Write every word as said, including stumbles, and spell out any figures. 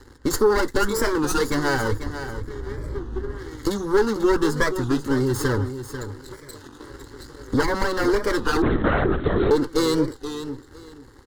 He scored like thirty-seven in the second half. He really wore this back to victory himself. Y'all might not look at it that way. And, and, and